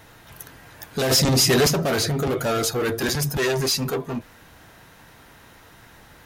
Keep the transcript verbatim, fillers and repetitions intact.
Las iniciales aparecen colocadas sobre tres estrellas de cinco puntas.